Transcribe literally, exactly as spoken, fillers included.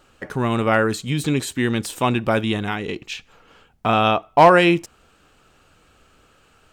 coronavirus used in experiments funded by the N I H. Uh, R A